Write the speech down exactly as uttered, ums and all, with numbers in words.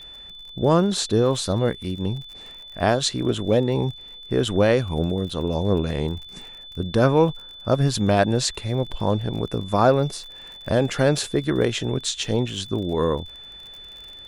One still summer evening, as he was wending his way homewards along a lane, the devil of his madness came upon him with a violence and transfiguration which changes the world.